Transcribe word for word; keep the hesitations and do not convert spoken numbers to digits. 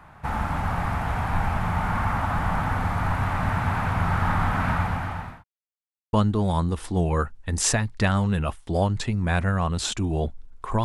Bundle on the floor and sat down in a flaunting manner on a stool.